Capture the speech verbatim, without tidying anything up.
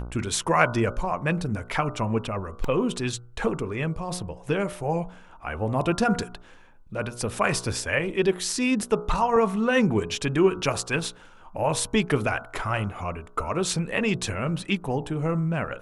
To describe the apartment and the couch on which I reposed is totally impossible. Therefore, I will not attempt it. Let it suffice to say, it exceeds the power of language to do it justice, or speak of that kind-hearted goddess in any terms equal to her merit.